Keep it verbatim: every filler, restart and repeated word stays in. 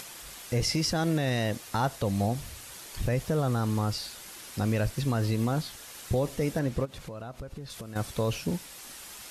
Εσύ σαν ε, άτομο θα ήθελα να μας να μοιραστείς μαζί μας πότε ήταν η πρώτη φορά που έπιασες τον εαυτό σου